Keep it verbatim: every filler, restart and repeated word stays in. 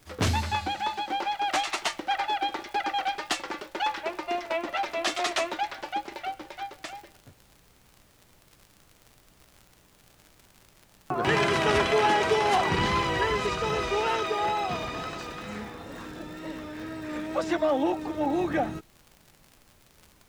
Você é maluco, Muruga?